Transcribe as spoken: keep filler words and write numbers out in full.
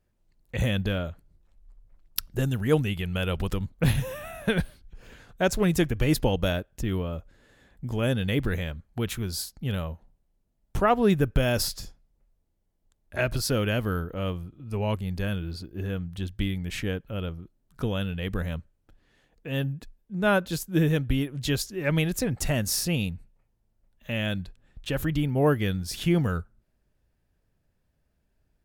And uh, then the real Negan met up with him. That's when he took the baseball bat to uh, Glenn and Abraham, which was, you know, probably the best episode ever of The Walking Dead, is him just beating the shit out of Glenn and Abraham. And not just him beat, just, I mean, it's an intense scene. And Jeffrey Dean Morgan's humor